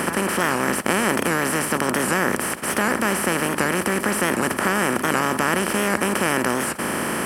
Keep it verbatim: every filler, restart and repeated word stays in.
pink flowers, and irresistible desserts. Start by saving thirty-three percent with Prime on all body care and candles.